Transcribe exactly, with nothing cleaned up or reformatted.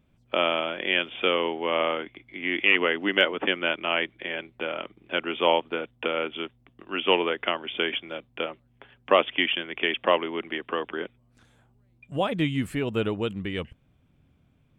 Uh, and so, uh, he, anyway, we met with him that night and uh, had resolved that uh, as a result of that conversation that uh, prosecution in the case probably wouldn't be appropriate. Why do you feel that it wouldn't be a